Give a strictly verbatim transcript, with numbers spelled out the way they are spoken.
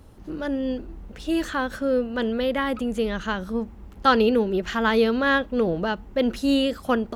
มันพี่คะคือมันไม่ได้จริงๆอะค่ะคือตอนนี้หนูมีภาระเยอะมากหนูแบบเป็นพี่คนโต